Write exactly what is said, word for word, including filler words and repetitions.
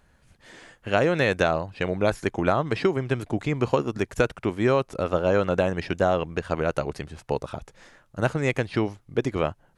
רעיון נהדר שמומלץ לכולם, ושוב, אם אתם זקוקים בכל זאת לקצת כתוביות, אז הרעיון עדיין משודר בחבילת הערוצים של ספורט אחת. אנחנו נהיה כאן שוב, בתקווה,